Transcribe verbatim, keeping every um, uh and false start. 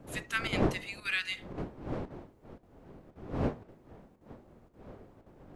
Perfettamente, figurati.